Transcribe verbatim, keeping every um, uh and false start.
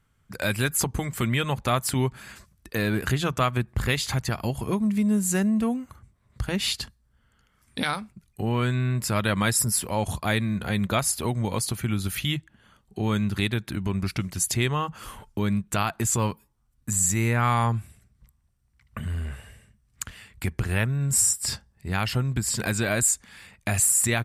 Als letzter Punkt von mir noch dazu, äh, Richard David Brecht hat ja auch irgendwie eine Sendung, Brecht. Ja. Und da hat er meistens auch einen, einen Gast irgendwo aus der Philosophie und redet über ein bestimmtes Thema. Und da ist er sehr gebremst, ja schon ein bisschen, also er ist, er ist sehr